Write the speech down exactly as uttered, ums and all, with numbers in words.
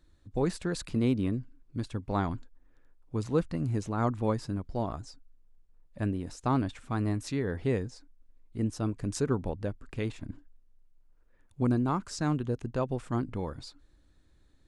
boisterous Canadian, Mister Blount, was lifting his loud voice in applause, and the astonished financier his, in some considerable deprecation, when a knock sounded at the double front doors.